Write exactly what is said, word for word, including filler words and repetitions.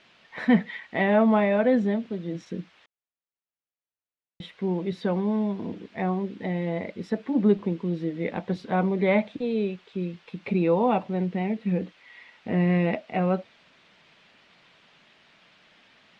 É o maior exemplo disso. Tipo, isso é um é um eh, isso é público, inclusive. A pesso a mulher que que que criou a Planned Parenthood, eh, ela